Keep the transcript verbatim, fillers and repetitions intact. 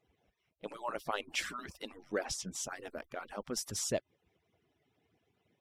And we want to find truth and rest inside of that, God. Help us to set